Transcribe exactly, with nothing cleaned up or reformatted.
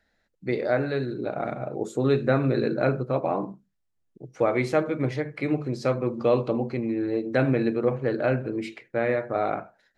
بيقلل آه، وصول الدم للقلب طبعا، فبيسبب مشاكل، ممكن يسبب جلطة، ممكن الدم اللي بيروح للقلب مش كفاية،